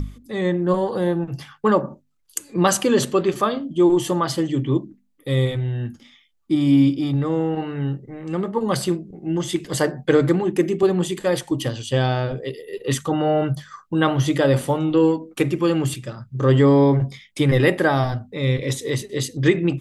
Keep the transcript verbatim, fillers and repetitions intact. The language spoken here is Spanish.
Eh, no, em, bueno, más que el Spotify, yo uso más el YouTube. em, y, y no, no me pongo así música, o sea, pero ¿qué, mu- qué tipo de música escuchas? O sea, eh, es como una música de fondo. ¿Qué tipo de música? ¿Rollo tiene letra? Eh, es, es, es rítmica?